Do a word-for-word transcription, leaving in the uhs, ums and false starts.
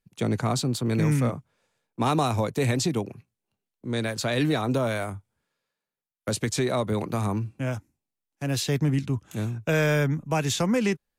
Johnny Carson, som jeg nævnte mm. før. Meget, meget højt. Det er hans idol. Men altså, alle vi andre er respekterer og beundrer ham. Ja, han er sat med vildt, du. Ja. Øh, var det så med lidt